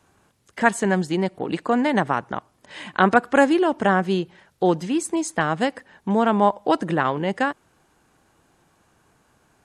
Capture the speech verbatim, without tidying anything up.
Kar se nam zdi nekoliko nenavadno. Ampak pravilo pravi, odvisni stavek moramo od glavnega